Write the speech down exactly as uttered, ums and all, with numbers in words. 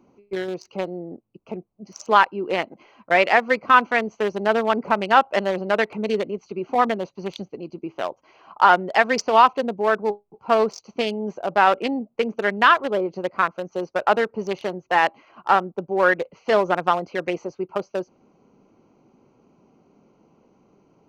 Peers can can slot you in, right? Every conference, there's another one coming up, and there's another committee that needs to be formed, and there's positions that need to be filled. Um, every so often, the board will post things about in things that are not related to the conferences, but other positions that um, the board fills on a volunteer basis. We post those